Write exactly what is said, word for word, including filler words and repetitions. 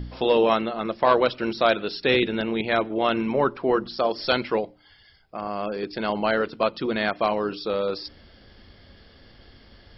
flow on the, on the far western side of the state, and then we have one more towards south central. Uh, it's in Elmira. It's about two and a half hours uh,